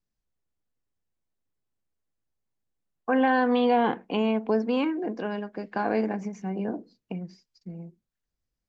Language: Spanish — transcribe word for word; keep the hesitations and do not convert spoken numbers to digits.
Hola amiga, Eh, pues bien, dentro de lo que cabe, gracias a Dios. Este,